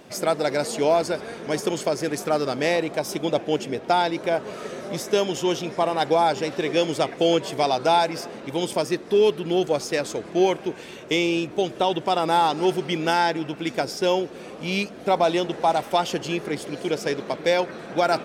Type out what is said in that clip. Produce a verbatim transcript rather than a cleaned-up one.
Estrada da Graciosa, mas estamos fazendo a Estrada da América, a segunda ponte metálica. Estamos hoje em Paranaguá, já entregamos a ponte Valadares e vamos fazer todo o novo acesso ao porto. Em Pontal do Paraná, novo binário, duplicação e trabalhando para a faixa de infraestrutura sair do papel. Guará